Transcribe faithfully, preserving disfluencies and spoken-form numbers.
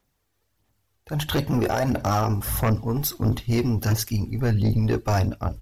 Dann strecken wir einen Arm von uns und heben das gegenüberliegende Bein an.